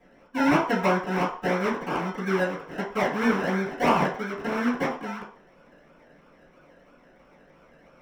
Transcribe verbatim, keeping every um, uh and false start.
You must have done some much there this time to be able to support you and your stars to return the question.